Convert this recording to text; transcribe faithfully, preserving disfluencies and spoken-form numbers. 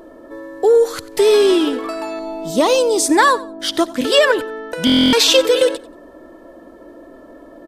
Ух ты! Я и не знал, что Кремль для защиты людей.